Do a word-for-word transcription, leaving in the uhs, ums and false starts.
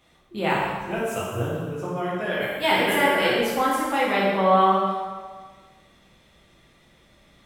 Yeah. See, that's something. That's something right there. Yeah, exactly. It was sponsored by Red Bull.